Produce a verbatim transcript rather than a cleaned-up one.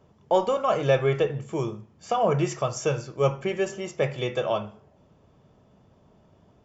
Although not elaborated in full, some of these concerns were previously speculated on.